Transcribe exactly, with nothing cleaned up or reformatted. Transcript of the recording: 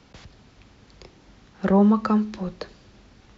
рома компот